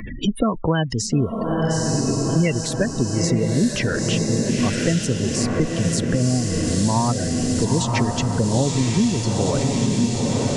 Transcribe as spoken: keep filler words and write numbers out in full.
He felt glad to see it. He had expected to see a new church, offensively spick and span and modern, for this church had been old when he was a boy.